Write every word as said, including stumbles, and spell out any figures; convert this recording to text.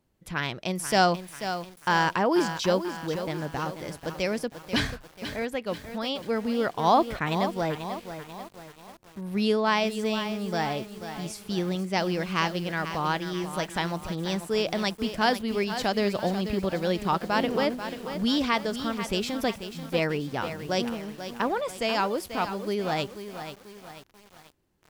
time. And so, and so uh, I always uh, joke I always with joke them about this, but there was a there was like a point where we were all kind of like realizing like these feelings that we were having in our bodies like simultaneously, and like because we were each other's only people to really talk about it with, we had those conversations like very young. Like I want to say I was probably like